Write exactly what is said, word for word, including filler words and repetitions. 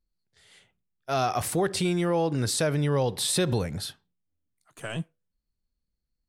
uh, a fourteen-year-old and a seven-year-old siblings. Okay.